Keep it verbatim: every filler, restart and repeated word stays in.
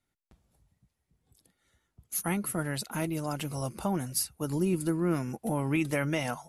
Frankfurter's ideological opponents would leave the room or read their mail.